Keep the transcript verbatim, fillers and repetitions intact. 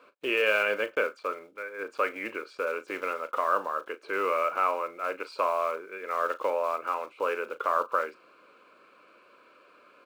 Yeah, and I think that's an, it's like you just said, it's even in the car market too. Uh, how, and I just saw an article on how inflated the car price